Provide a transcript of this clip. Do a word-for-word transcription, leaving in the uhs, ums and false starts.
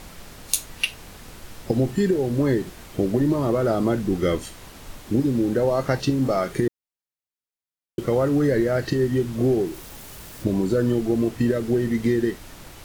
Omupiira omweru ogulimu amabala amaddugavu guli munda w'akatimba ake waliwo yali ateebye ggoolo mu muzannyo gw'omupiira gw'ebigere.